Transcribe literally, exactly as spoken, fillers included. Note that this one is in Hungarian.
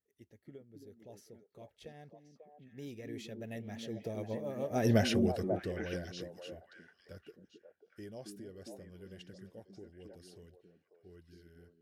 itt a különböző klasszok kapcsán még erősebben egymásra utalva, egymásra voltak utalva a játékosok. Tehát én azt élveztem nagyon, és nekünk akkor volt az, hogy, hogy